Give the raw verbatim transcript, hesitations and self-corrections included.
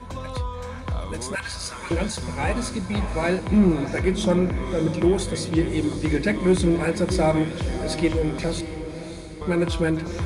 Letzten Endes ist es auch ein ganz breites Gebiet, weil mh, da geht es schon damit los, dass wir eben Legal Tech Lösungen im Einsatz haben. Es geht um Trust Management.